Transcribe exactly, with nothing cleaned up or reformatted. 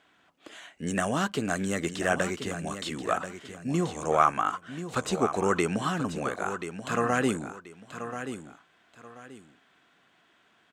nyina wake ng'ang'ia gĩkĩra ndagĩka ĩmwe akiuga nĩ ũhoro wa ma batiĩ gũkorwo ndĩ mũhano mwega tarora rĩu